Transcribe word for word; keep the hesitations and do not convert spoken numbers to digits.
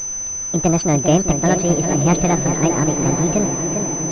International Game Technology ist ein Hersteller von einarmigen Banditen,